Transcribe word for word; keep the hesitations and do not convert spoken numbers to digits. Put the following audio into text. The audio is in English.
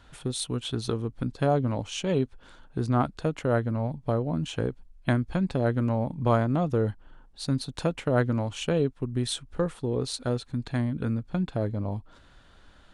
surface, which is of a pentagonal shape, is not tetragonal by one shape and pentagonal by another, since a tetragonal shape would be superfluous as contained in the pentagonal.